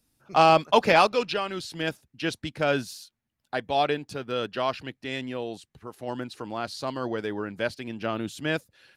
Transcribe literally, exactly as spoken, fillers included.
Um, okay, I'll go Jonnu Smith just because I bought into the Josh McDaniels performance from last summer where they were investing in Jonnu Smith.